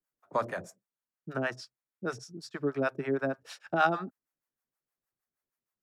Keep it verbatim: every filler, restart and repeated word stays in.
podcast. Nice. That's super glad to hear that. Um,